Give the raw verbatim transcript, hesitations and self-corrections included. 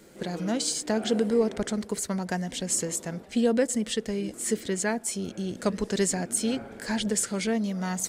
Sprawność, tak żeby było od początku wspomagane przez system. W chwili obecnej przy tej cyfryzacji i komputeryzacji każde schorzenie ma